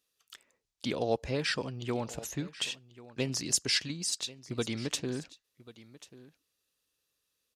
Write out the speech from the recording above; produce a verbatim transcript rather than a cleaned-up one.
Die Europäische Union verfügt, wenn sie es beschließt, über die Mittel,